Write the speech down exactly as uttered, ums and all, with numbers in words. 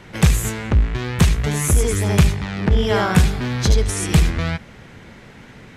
This, this is a neon gypsy.